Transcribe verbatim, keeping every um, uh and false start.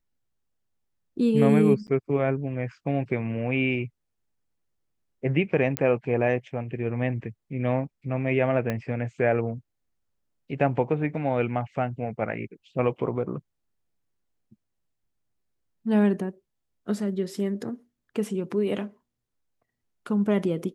No me Y gustó su álbum, es como que muy, es diferente a lo que él ha hecho anteriormente y no, no me llama la atención este álbum. Y tampoco soy como el más fan como para ir solo por verlo. la verdad, o sea, yo siento que si yo pudiera, compraría